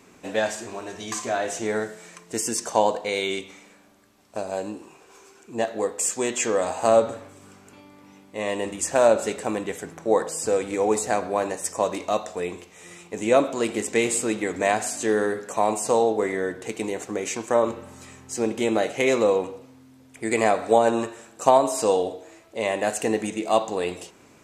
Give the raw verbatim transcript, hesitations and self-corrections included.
Invest in one of these guys here. This is called a uh, network switch or a hub, and in these hubs they come in different ports, so you always have one that's called the uplink, and the uplink is basically your master console where you're taking the information from. So in a game like Halo, you're gonna have one console, and that's gonna be the uplink.